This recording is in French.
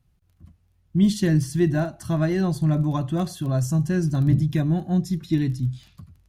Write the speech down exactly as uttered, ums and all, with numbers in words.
Michel Sveda travaillait dans son laboratoire sur la synthèse d'un médicament antipyrétique.